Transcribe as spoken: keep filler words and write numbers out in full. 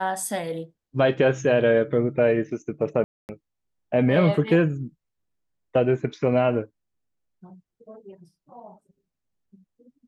a série. Vai ter a série, eu ia perguntar isso, se você tá sabendo. É mesmo? É, Por que tá decepcionada?